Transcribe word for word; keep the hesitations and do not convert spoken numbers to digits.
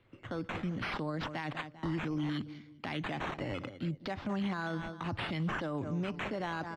protein source that's easily digested. You definitely have options, so mix it up.